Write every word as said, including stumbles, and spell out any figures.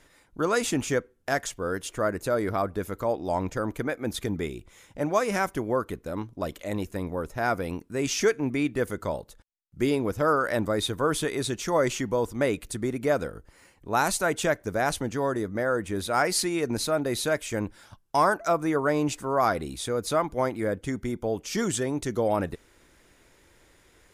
Relationship experts try to tell you how difficult long-term commitments can be, and while you have to work at them, like anything worth having, they shouldn't be difficult. Being with her and vice versa is a choice you both make to be together. Last I checked, the vast majority of marriages I see in the Sunday section aren't of the arranged variety, so at some point you had two people choosing to go on a date.